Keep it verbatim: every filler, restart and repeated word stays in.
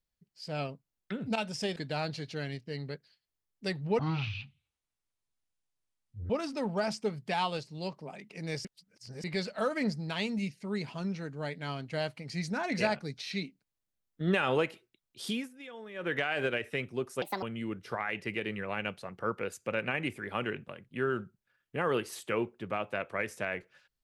So mm. not to say Doncic or anything, but like what, what does the rest of Dallas look like in this? Because Irving's ninety-three hundred right now on DraftKings. He's not exactly yeah. cheap. No, like he's the only other guy that I think looks like someone you would try to get in your lineups on purpose. But at ninety-three hundred, like you're, you're not really stoked about that price tag.